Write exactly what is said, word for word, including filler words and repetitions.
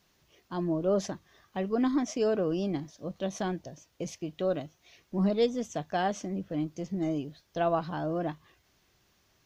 amorosa. Algunas han sido heroínas, otras santas, escritoras, mujeres destacadas en diferentes medios, trabajadora,